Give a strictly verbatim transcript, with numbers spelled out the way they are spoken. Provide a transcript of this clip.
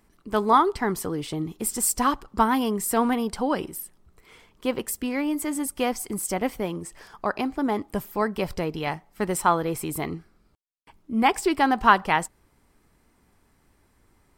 The long-term solution is to stop buying so many toys. Give experiences as gifts instead of things, or implement the four-gift idea for this holiday season. Next week on the podcast,